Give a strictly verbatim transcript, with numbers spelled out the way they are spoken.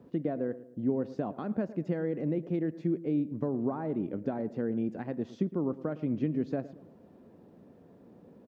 together yourself. I'm Pescatarian, and they cater to a variety of dietary needs. I had this super refreshing ginger sesame